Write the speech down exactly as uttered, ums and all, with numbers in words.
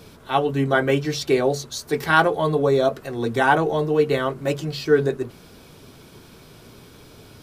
I will do my major scales, staccato on the way up and legato on the way down, making sure that the